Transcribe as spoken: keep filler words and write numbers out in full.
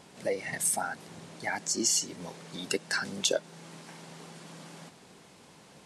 你吃飯，也只是無意的吞著